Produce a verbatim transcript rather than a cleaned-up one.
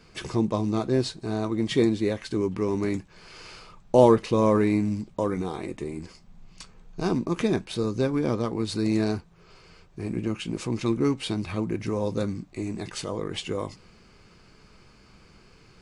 compound that is. Uh, we can change the X to a bromine or a chlorine or an iodine. Um, okay, so there we are. That was the uh, introduction to functional groups and how to draw them in Excel or ISDraw.